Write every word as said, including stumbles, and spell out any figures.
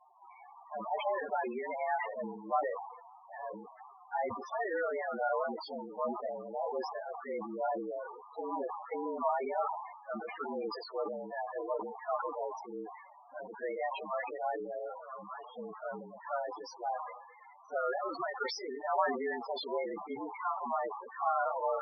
Um, I had it about a year and a half and loved it. And I decided early on that I wanted to change one thing, and that was to upgrade the audio. Doing the premium audio, um, but for me, it just wasn't, uh, it wasn't comparable to uh, the great aftermarket audio um, I came from and the car I just left. So that was my pursuit. I wanted to do it in such a way that didn't compromise the car or